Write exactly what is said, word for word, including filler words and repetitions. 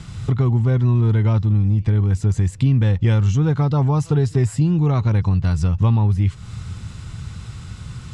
că Guvernul Regatului Unit trebuie să se schimbe, iar judecata voastră este singura care contează. V-am auzit.